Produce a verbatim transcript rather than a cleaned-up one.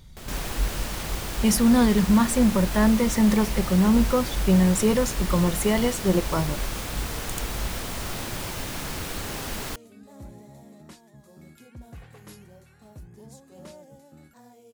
Es uno de los más importantes centros económicos, financieros y comerciales del Ecuador.